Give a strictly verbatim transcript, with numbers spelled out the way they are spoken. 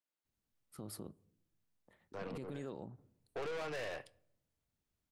そうそう。なるほどね。逆にどう？俺はね、